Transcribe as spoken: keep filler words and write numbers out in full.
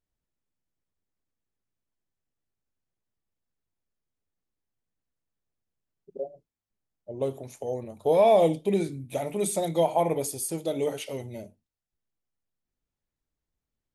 الله يكون في عونك. هو اه طول يعني طول السنه الجو حر، بس الصيف ده اللي وحش قوي هناك.